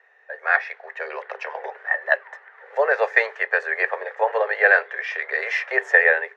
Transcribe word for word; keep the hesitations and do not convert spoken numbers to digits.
Egy másik kutya ülött a csomagok mellett. Van ez a fényképezőgép, aminek van valami jelentősége is. Kétszer jelenik